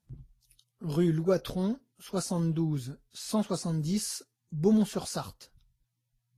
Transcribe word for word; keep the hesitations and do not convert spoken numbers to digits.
Rue Louatron, soixante-douze, cent soixante-dix Beaumont-sur-Sarthe